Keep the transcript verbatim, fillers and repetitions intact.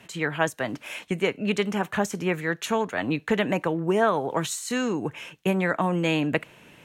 to your husband. You, did, you didn't have custody of your children. You couldn't make a will or sue in your own name. But